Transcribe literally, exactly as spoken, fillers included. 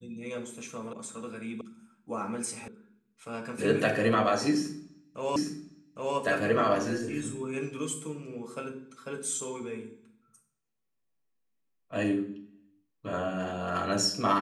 ان هي مستشفى من اسرار غريبه واعمال سحريه. فكان ده فيلم بتاع كريم عبد جامد. العزيز. هو هو بتاع بتاع كريم كريم عبد عبد العزيز العزيز الفيلم. وهند رستم وخالد خالد الصاوي باين. ايوه. ما انا اسمع